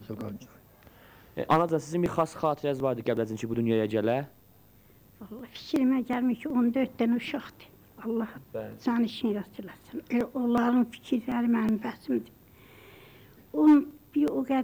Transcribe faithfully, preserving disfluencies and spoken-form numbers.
E, anacan, sizin bir xas xatirəniz vardı qəbləcən ki, bu dünyaya gələ? Allah fikrime gelmiş ki, on dörd dənə uşaqdır. Allah can işini rast eləsin. Onların fikirləri mənim bəsimdir. On, bir o qədər